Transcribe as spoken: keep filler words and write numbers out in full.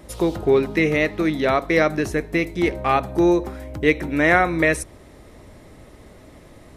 इसको खोलते हैं तो यहाँ पे आप देख सकते हैं कि आपको एक नया मैसेज